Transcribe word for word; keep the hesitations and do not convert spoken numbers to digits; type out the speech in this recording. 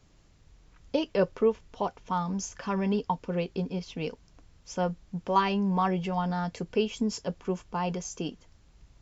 Egg-approved pot farms currently operate in Israel, supplying marijuana to patients approved by the state.